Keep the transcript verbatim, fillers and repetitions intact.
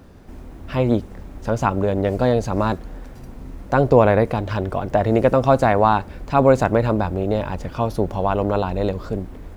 ให้อีกทั้งสามเดือนยังก็ยังสามารถตั้งตัวอะไรได้การทันก่อนแต่ทีนี้ก็ต้องเข้าใจว่าถ้าบริษัทไม่ทำแบบนี้เนี่ยอาจจะเข้าสู่ภาวะล้มละลายได้เร็วขึ้น